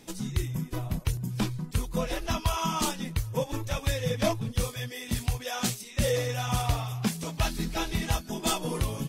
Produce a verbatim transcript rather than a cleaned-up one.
ekirera tukole n'amaanyi obutawere ebyokunyoma emirimu bya kirera tupatikanira kuba bulungi